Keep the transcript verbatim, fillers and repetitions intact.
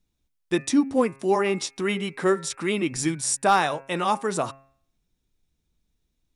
The two point four inch three D curved screen exudes style and offers a